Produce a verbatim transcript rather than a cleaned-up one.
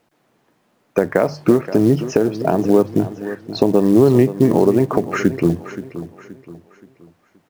Der Gast durfte nicht selbst antworten, sondern nur nicken oder den Kopf schütteln.